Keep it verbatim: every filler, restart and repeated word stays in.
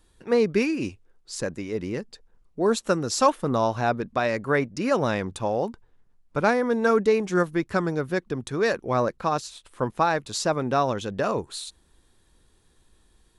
"Maybe," said the idiot. "Worse than the sulfonal habit by a great deal, I am told. But I am in no danger of becoming a victim to it while it costs from five to seven dollars a dose."